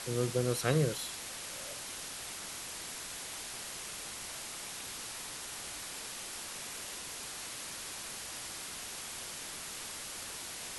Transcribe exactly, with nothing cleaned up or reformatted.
Unos buenos años.